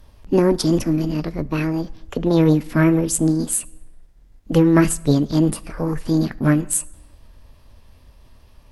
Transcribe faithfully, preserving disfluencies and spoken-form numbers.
No gentleman out of a ballad could marry a farmer's niece. There must be an end to the whole thing at once.